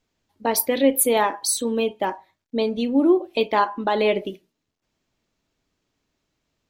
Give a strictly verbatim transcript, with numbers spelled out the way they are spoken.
Basterretxea, Zumeta, Mendiburu eta Balerdi.